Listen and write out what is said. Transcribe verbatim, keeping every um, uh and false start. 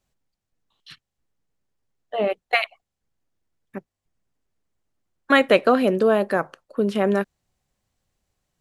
แต่แต่ไม่แต่ก็เห็นด้วยกับคุณแชมป์นะ